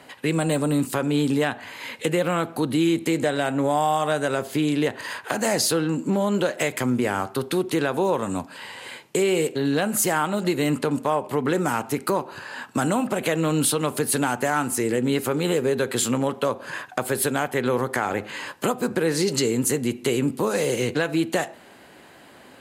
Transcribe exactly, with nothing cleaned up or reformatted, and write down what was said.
rimanevano in famiglia ed erano accuditi dalla nuora, dalla figlia. Adesso il mondo è cambiato, tutti lavorano e l'anziano diventa un po' problematico, ma non perché non sono affezionate, anzi le mie famiglie vedo che sono molto affezionate ai loro cari, proprio per esigenze di tempo e la vita.